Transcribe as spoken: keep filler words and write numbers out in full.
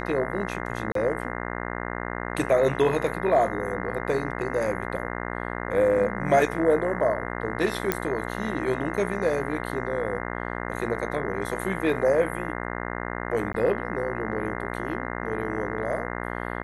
tem algum tipo de neve, que tá, Andorra tá aqui do lado, né? Andorra tem, tem neve e tal. É, mas não é normal. Então, desde que eu estou aqui, eu nunca vi neve aqui na, aqui na Catalunha. Eu só fui ver neve bom, em Dublin, né? Onde eu morei um pouquinho, morei um ano lá.